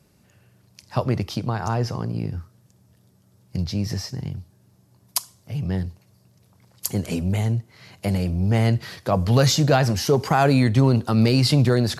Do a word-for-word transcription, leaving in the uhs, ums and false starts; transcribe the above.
Help me to keep my eyes on you. In Jesus' name, amen. And amen and amen. God bless you guys. I'm so proud of you. You're doing amazing during this